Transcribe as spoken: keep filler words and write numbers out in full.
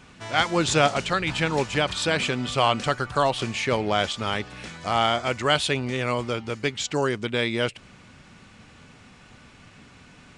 That was uh, Attorney General Jeff Sessions on Tucker Carlson's show last night, uh, addressing, you know, the, the big story of the day yesterday.